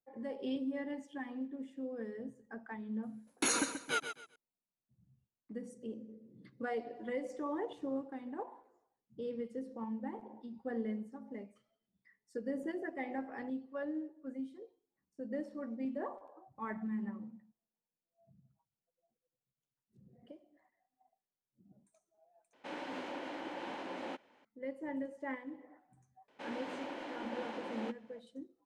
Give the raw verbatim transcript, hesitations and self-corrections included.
The A here is trying to show is a kind of this A, while rest all show a kind of A which is formed by equal lengths of legs. So this is a kind of unequal position. So this would be the odd man out. Okay. Let's understand the next example of a similar question.